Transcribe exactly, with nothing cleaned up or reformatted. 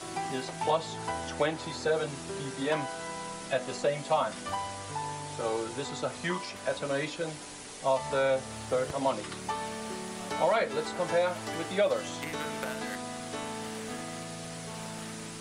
is plus twenty-seven p p m at the same time. So this is a huge attenuation of the third harmonic. Alright, let's compare with the others.